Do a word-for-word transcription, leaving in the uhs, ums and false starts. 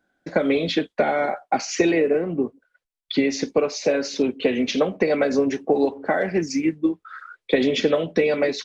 basicamente está acelerando que esse processo, que a gente não tenha mais onde colocar resíduo, que a gente não tenha mais